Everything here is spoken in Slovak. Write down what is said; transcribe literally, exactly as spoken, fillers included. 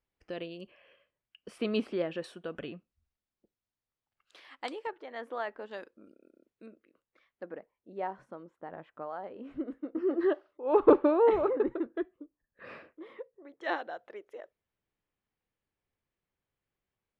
ktorí si myslia, že sú dobrí. A nechápte nás zle, akože... Dobre, ja som stará škola. Vyťahá na tridsať.